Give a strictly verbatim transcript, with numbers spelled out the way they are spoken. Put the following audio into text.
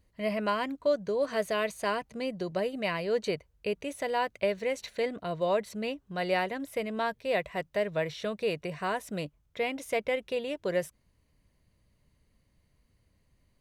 रहमान को दो हजार सात में दुबई में आयोजित एतिसलात एवरेस्ट फ़िल्म अवार्ड्स में मलयालम सिनेमा के अठहत्तर वर्षों के इतिहास में ट्रेंडसेटर के लिए पुरस्कृत